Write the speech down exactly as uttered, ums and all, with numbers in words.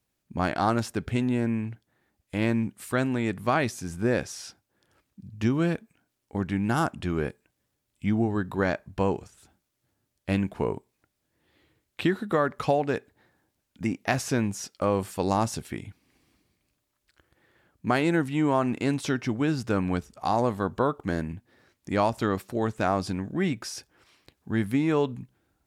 My honest opinion and friendly advice is this: do it or do not do it. You will regret both. End quote. Kierkegaard called it the essence of philosophy. My interview on In Search of Wisdom with Oliver Burkeman, the author of four thousand Weeks, revealed